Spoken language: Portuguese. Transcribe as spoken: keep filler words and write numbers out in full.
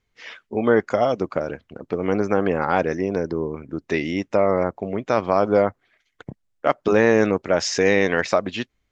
O mercado, cara, pelo menos na minha área ali, né, do, do T I, tá com muita vaga para pleno, para sênior, sabe? De